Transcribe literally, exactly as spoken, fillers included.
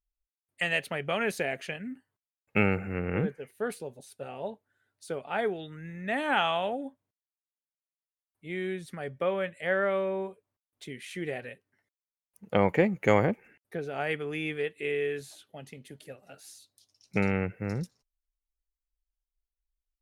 And that's my bonus action. Mm-hmm. With the first level spell. So I will now use my bow and arrow to shoot at it. Okay, go ahead. Because I believe it is wanting to kill us. Mm-hmm.